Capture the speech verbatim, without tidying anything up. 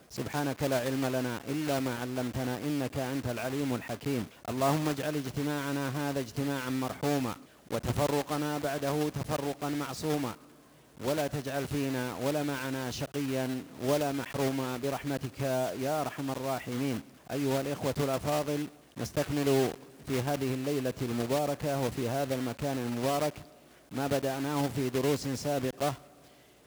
سبحانك لا علم لنا إلا ما علمتنا إنك أنت العليم الحكيم. اللهم اجعل اجتماعنا هذا اجتماعا مرحوما وتفرقنا بعده تفرقا معصوما، ولا تجعل فينا ولا معنا شقيا ولا محروما برحمتك يا أرحم الراحمين. أيها الإخوة الأفاضل، نستكمل في هذه الليلة المباركة وفي هذا المكان المبارك ما بدأناه في دروس سابقة